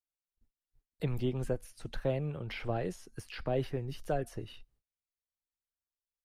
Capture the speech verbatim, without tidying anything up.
Im Gegensatz zu Tränen und Schweiß ist Speichel nicht salzig.